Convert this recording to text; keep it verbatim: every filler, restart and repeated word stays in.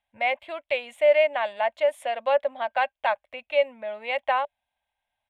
Matthew Teixeira नाल्लाचें सरबत म्हाका ताकतिकेन मेळूं येता?